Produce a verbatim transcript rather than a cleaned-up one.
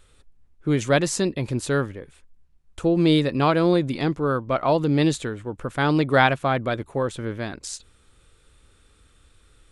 who is reticent and conservative, told me that not only the emperor but all the ministers were profoundly gratified by the course of events.